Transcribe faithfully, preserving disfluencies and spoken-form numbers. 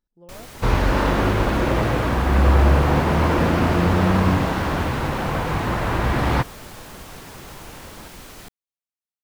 Laura?